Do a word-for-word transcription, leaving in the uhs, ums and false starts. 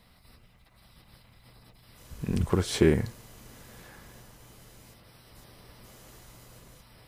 음, 그렇지.